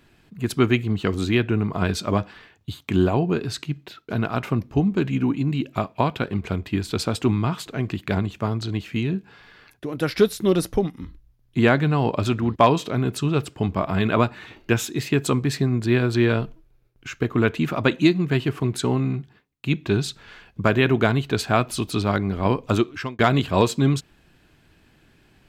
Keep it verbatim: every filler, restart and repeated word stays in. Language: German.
Jetzt bewege ich mich auf sehr dünnem Eis, aber ich glaube, es gibt eine Art von Pumpe, die du in die Aorta implantierst. Das heißt, du machst eigentlich gar nicht wahnsinnig viel. Du unterstützt nur das Pumpen. Ja, genau. Also du baust eine Zusatzpumpe ein, aber das ist jetzt so ein bisschen sehr, sehr spekulativ. Aber irgendwelche Funktionen gibt es, bei der du gar nicht das Herz sozusagen, raus, also schon gar nicht rausnimmst.